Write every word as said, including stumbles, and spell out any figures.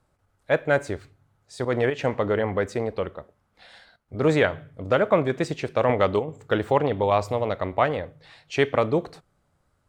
Это натив. Сегодня вечером поговорим об ай ти не только. Друзья, в далеком две тысячи втором году в Калифорнии была основана компания, чей продукт